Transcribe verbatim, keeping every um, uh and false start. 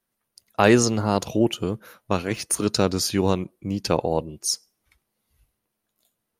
Eisenhart Rothe war Rechtsritter des Johanniterordens.